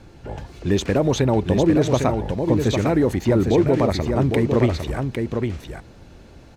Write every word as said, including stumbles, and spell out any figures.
Le esperamos en Automóviles Bazar, concesionario oficial Volvo para Salamanca y provincia.